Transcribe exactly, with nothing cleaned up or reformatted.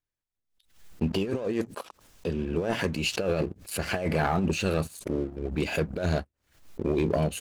انت ايه رأيك الواحد يشتغل في حاجة عنده شغف وبيحبها ويبقى مبسوط